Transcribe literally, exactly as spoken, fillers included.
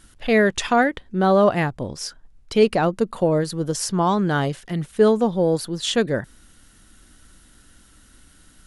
Pare tart, mellow apples. Take out the cores with a small knife and fill the holes with sugar.